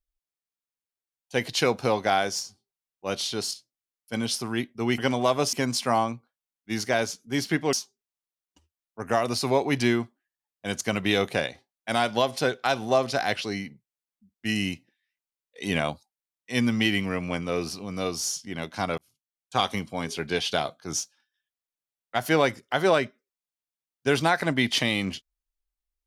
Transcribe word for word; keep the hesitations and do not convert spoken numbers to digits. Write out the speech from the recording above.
take a chill pill, guys. Let's just finish the re- the week. You're gonna love us again strong. These guys, these people, are, regardless of what we do, and it's gonna be okay. And I'd love to, I'd love to actually be, you know, in the meeting room when those, when those, you know, kind of talking points are dished out, because I feel like, I feel like there's not going to be change